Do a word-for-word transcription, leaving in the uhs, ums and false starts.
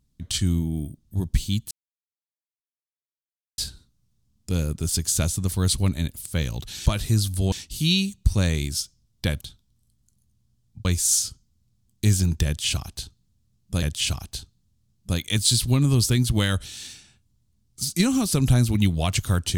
to repeat the the success of the first one, and it failed. But his voice, he plays dead. Voice isn't Deadshot, like Deadshot. Like, it's just one of those things where, you know how sometimes when you watch a cartoon,